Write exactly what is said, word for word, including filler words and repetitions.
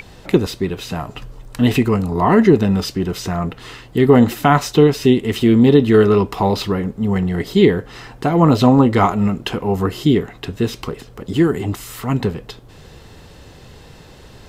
to the speed of sound. And if you're going larger than the speed of sound, you're going faster. See, if you emitted your little pulse right when you're here, that one has only gotten to over here, to this place, but you're in front of it.